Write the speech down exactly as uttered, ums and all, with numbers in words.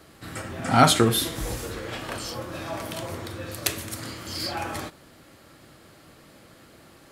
Astros.